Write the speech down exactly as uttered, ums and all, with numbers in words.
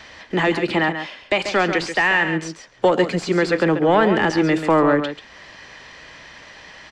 And how do we kind of better understand what the consumers are going to want as we move forward?